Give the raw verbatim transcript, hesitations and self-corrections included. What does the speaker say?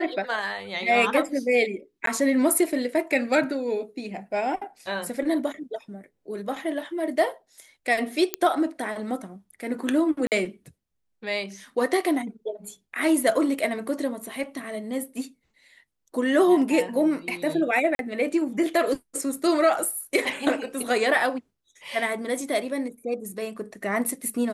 طيب عارفة. ما يعني ما آه، جت في اعرفش. بالي عشان المصيف اللي فات كان برضو فيها، فاهمة. اه. سافرنا البحر الأحمر، والبحر الأحمر ده كان فيه الطقم بتاع المطعم كانوا كلهم ولاد. ماشي. وقتها كان عيد ميلادي، عايزة أقول لك أنا من كتر ما اتصاحبت على الناس دي يا كلهم جي- جم احتفلوا لهوي. معايا بعيد ميلادي، وفضلت ارقص وسطهم رقص يعني انا كنت صغيره قوي. كان عيد ميلادي تقريبا السادس باين، كنت كان عندي ست سنين